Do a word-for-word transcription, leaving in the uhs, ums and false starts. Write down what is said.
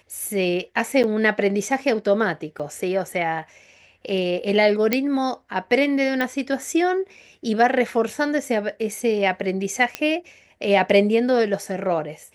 Se hace un aprendizaje automático, ¿sí? O sea, eh, el algoritmo aprende de una situación y va reforzando ese ap ese aprendizaje, eh, aprendiendo de los errores.